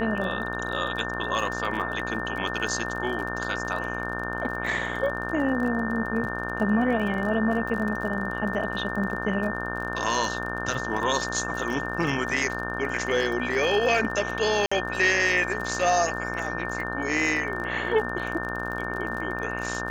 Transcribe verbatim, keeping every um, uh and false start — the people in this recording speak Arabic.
فجت بالقرف، فاهمة عليك انتوا مدرستكوا واتخذت على يا لهوي. طب مرة يعني ولا مرة كده مثلا حد قفشك وانت بتهرب؟ اه ثلاث مرات. المدير كل شوية يقول لي هو انت بتهرب ليه؟ نفسي اعرف احنا عاملين فيكوا ايه. ونقول له